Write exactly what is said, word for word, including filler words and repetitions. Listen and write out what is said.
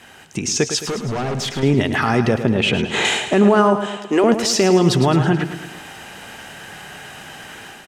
The six-foot widescreen in high definition. And while North Salem's one hundred